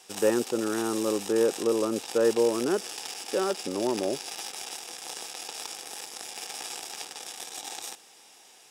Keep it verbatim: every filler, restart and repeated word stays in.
dancing around a little bit, a little unstable, and that's, yeah, that's normal.